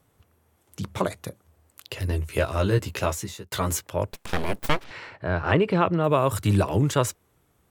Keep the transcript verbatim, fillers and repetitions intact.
die Palette. Kennen wir alle, die klassische Transportpalette. Äh, einige haben aber auch die Lounge als